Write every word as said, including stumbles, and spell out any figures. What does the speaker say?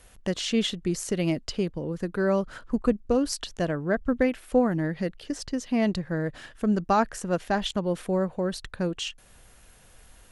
that she should be sitting at table with a girl who could boast that a reprobate foreigner had kissed his hand to her from the box of a fashionable four-horsed coach.